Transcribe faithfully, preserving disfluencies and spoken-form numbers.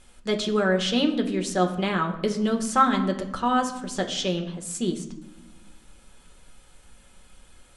That you are ashamed of yourself now is no sign that the cause for such shame has ceased.